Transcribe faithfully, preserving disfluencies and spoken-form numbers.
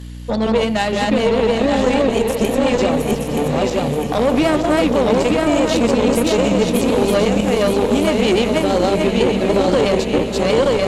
Ona bir enerji gönderip etkileyeceğim. Ama bir an kaybolacak, bir an yaşayacağı bir olaya dayalı yine bir evde kalan bir olaya çıkacak.